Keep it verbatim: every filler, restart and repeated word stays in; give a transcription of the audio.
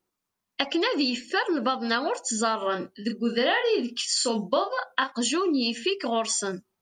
Akken ad yeffer lbaḍna ur ttẓarren, deg udrar ideg tṣubbeḍ aqjun yif-ik ɣur-sen.